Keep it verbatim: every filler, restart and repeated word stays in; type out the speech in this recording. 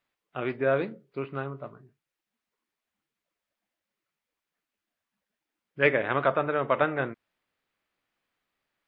අවිද්‍යාවෙන් තෘෂ්ණාවෙන් තමයි. දෙකයි හැම කතන්දරෙම පටන් ගන්න